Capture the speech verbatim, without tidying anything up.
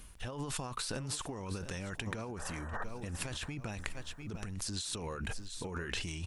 Tell the fox and the squirrel that they are to go with you, and fetch me back the prince's sword, ordered he.